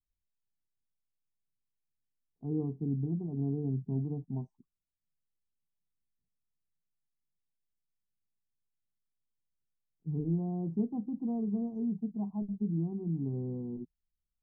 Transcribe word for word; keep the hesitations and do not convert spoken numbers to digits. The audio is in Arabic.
ايوه، في البلاد الاجنبيه مش موجوده في مصر. هي شايفها فكره زي اي فكره، حد بيعمل